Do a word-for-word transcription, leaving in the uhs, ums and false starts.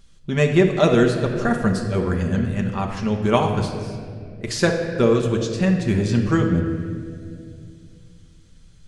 We may give others a preference over him in optional good offices, except those which tend to his improvement.